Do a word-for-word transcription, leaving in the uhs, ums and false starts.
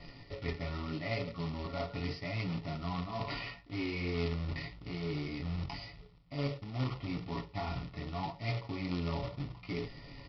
perché non leggono, rappresentano, no? E, e, è molto importante, no? È quello che